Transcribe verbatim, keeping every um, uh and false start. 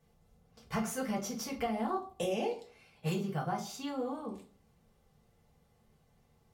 박수 같이 칠까요? 에? 에리가 왔시오.